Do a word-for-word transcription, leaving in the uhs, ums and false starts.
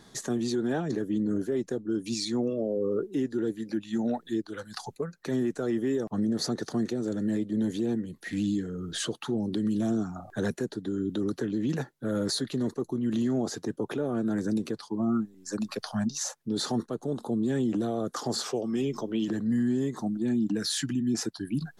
C'est un visionnaire, il avait une véritable vision euh, et de la ville de Lyon et de la métropole. Quand il est arrivé en dix-neuf cent quatre-vingt-quinze à la mairie du neuvième et puis euh, surtout en deux mille un à, à la tête de, de l'hôtel de ville, euh, ceux qui n'ont pas connu Lyon à cette époque-là, hein, dans les années quatre-vingts et les années quatre-vingt-dix, ne se rendent pas compte combien il a transformé, combien il a mué, combien il a sublimé cette ville.